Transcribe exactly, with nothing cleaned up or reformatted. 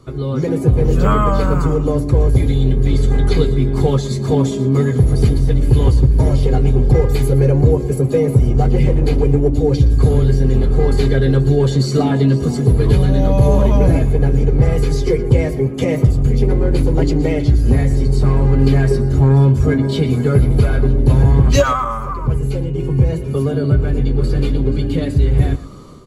Minutes of energy, protect to a lost cause. Beauty and the beast with the clip, be cautious, caution. Murdered the person who said he flossed. Oh shit, I leave him corpses, I'm metamorphosis, I'm fancy. Lock your head in the window of Porsche. Call isn't in the course, I got an abortion. Slide in the pussy with riddling in a board. Laughing, I lead the masses, straight gasping, caskets. Preaching a murder for lighting matches. Nasty tone with a nasty palm. Pretty kitty, dirty vagabond. Yeah. For vanity, but let her learn vanity, what sanity will be casted half.